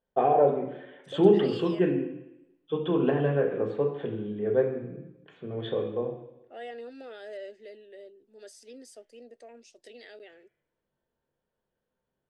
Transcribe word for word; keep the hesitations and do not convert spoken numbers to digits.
عربي. صوته صوته حقيقي صوت يعني. ال... صوته، لا لا لا، الأصوات في اليابان بسم الله ما شاء الله. اه يعني هم ال- ال- الممثلين الصوتيين بتوعهم شاطرين قوي يعني.